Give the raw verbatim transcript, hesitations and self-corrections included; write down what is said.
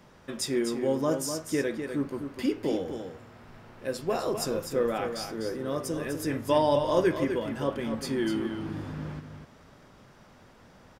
to, well, let's, well, let's get a get group, a group of people, people as well, as well to throw rocks through it. You know, let's, let's, let's involve other people in helping to